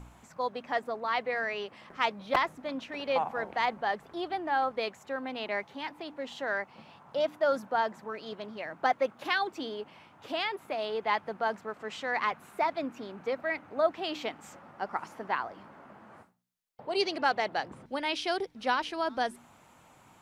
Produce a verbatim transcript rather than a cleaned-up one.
School because the library had just been treated Uh-oh. for bed bugs, even though the exterminator can't say for sure if those bugs were even here. But the county can say that the bugs were for sure at seventeen different locations across the valley. What do you think about bed bugs? When I showed Joshua Buzz